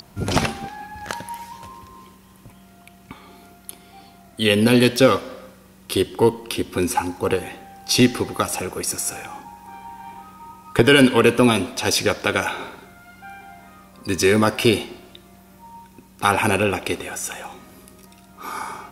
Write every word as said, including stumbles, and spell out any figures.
옛날 옛적 깊고 깊은 산골에 지 부부가 살고 있었어요. 그들은 오랫동안 자식이 없다가 늦지막히 딸 하나를 낳게 되었어요.